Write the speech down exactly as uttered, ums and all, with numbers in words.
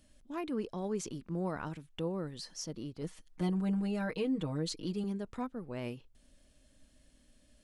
"Why do we always eat more out of doors," said Edith, "than when we are indoors eating in the proper way?"